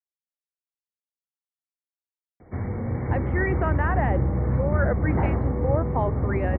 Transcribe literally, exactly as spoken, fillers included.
I'm curious on that end, your appreciation for Paul Kariya.